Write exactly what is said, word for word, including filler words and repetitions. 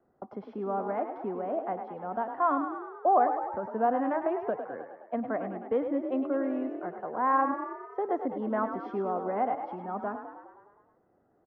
to shiwaredqa at gmail dot com or post about it in our Facebook group. And for any business inquiries or collabs, send us an email to shiwared at gmail dot com.